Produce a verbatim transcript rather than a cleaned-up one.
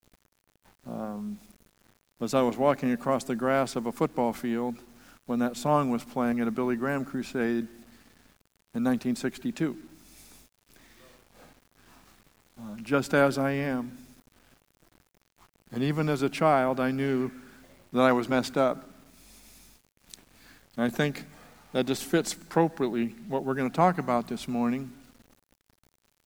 Um, as I was walking across the grass of a football field when that song was playing at a Billy Graham crusade in nineteen sixty-two. Uh, just as I am. And even as a child, I knew that I was messed up. And I think that just fits appropriately what we're going to talk about this morning.